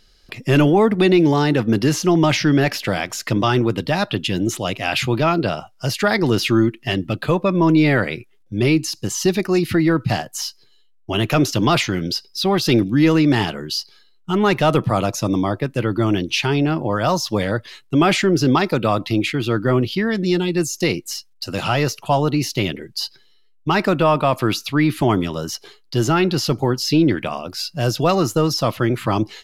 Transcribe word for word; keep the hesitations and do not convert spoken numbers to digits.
An award-winning line of medicinal mushroom extracts combined with adaptogens like ashwagandha, astragalus root, and Bacopa monnieri, made specifically for your pets. When it comes to mushrooms, sourcing really matters. Unlike other products on the market that are grown in China or elsewhere, the mushrooms in Mycodog tinctures are grown here in the United States to the highest quality standards. Mycodog offers three formulas designed to support senior dogs, as well as those suffering from